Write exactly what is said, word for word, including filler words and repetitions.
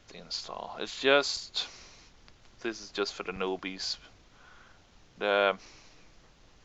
the install. It's just, this is just for the newbies. The